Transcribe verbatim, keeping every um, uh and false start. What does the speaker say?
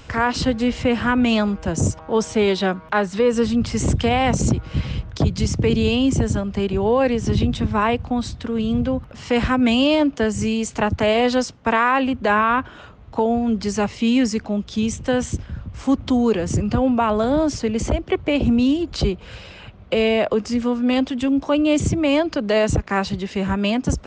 caixa de ferramentas, ou seja, às vezes a gente esquece que de experiências anteriores a gente vai construindo ferramentas e estratégias para lidar com desafios e conquistas futuras. Então, o balanço ele sempre permite é, o desenvolvimento de um conhecimento dessa caixa de ferramentas